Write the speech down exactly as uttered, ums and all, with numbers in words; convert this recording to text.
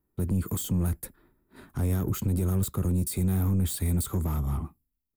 Ledních osm let a já už nedělal skoro nic jiného, než se jen schovával.